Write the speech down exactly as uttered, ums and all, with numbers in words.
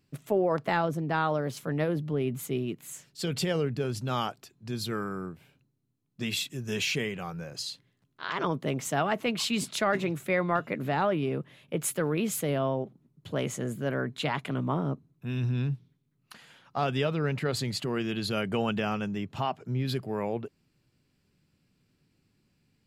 four thousand dollars for nosebleed seats. So Taylor does not deserve the sh- the shade on this. I don't think so. I think she's charging fair market value. It's the resale places that are jacking them up. Mm-hmm. Uh, the other interesting story that is uh, going down in the pop music world